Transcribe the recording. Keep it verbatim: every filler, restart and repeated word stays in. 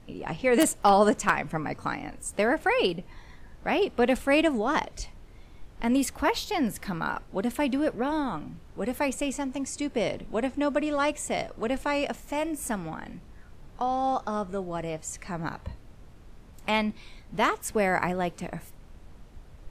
I hear this all the time from my clients. They're afraid, right? But afraid of what? And these questions come up. What if I do it wrong? What if I say something stupid? What if nobody likes it? What if I offend someone? All of the what ifs come up. And that's where I like to